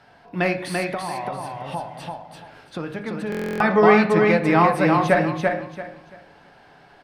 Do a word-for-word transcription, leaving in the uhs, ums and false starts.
Make, make stars, stars hot. hot. So they took him so to the library to get the answer. He checked, he checked, he checked.